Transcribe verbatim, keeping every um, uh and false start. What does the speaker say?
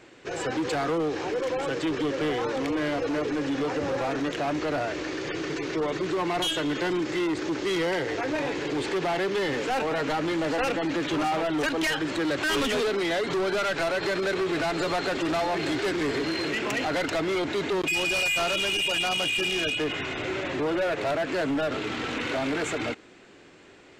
सभी चारों सचिव जो थे उन्होंने अपने अपने जिलों के प्रभार में काम करा है। तो अभी जो हमारा संगठन की स्थिति है उसके बारे में और आगामी नगर निगम के चुनाव है, लोकल बॉडीज के इलेक्शन नजर नहीं आई। दो हज़ार अठारह के अंदर भी विधानसभा का चुनाव हम जीते थे। अगर कमी होती तो दो हज़ार अठारह में भी परिणाम अच्छे नहीं रहते। दो हज़ार अठारह के अंदर कांग्रेस